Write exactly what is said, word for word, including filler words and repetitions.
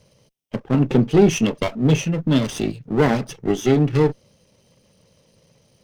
Upon completion of that mission of mercy, Wright resumed her